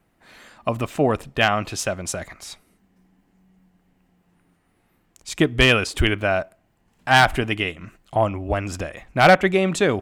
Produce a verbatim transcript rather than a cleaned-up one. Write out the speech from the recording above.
of the fourth down to seven seconds. Skip Bayless tweeted that after the game on Wednesday. Not after game two.